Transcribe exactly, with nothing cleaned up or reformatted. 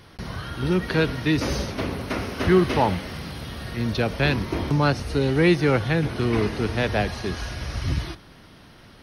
Look at this fuel pump in Japan. You must uh, raise your hand to, to have access.